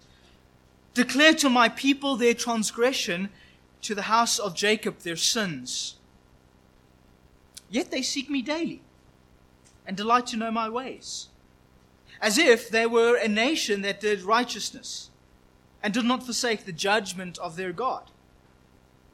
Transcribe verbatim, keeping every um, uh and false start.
Declare to my people their transgression, to the house of Jacob their sins. Yet they seek me daily and delight to know my ways, as if they were a nation that did righteousness and did not forsake the judgment of their God.